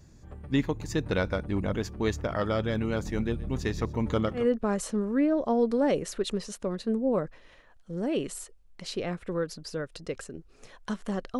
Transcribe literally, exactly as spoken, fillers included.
Dijo que se trata de una respuesta a la reanudación del proceso contra la by some real old lace which Missus Thornton wore. Lace, as she afterwards observed to Dixon, of that